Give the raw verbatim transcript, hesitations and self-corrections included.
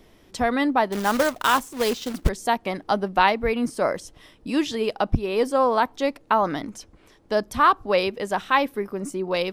determined by the number of oscillations per second of the vibrating source, usually a piezoelectric element. The top wave is a high-frequency wave